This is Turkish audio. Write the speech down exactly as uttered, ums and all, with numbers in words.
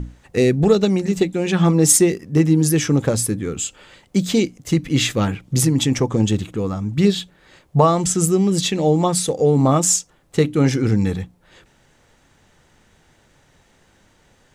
Ee, burada milli teknoloji hamlesi dediğimizde şunu kastediyoruz. İki tip iş var bizim için çok öncelikli olan. Bir, bağımsızlığımız için olmazsa olmaz teknoloji ürünleri.